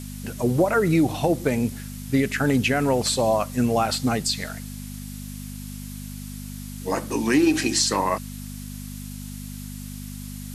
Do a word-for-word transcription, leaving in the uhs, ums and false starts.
What are you hoping the Attorney General saw in last night's hearing? Well, I believe he saw